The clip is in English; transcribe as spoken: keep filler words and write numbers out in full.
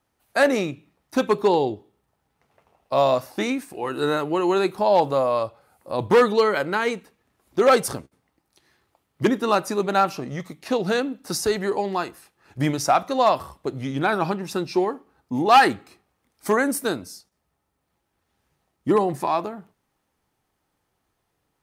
any typical uh, thief, or uh, what, what are they called, uh, a burglar at night, d'oraitchem. You could kill him to save your own life. But you're not one hundred percent sure. Like, for instance, your own father,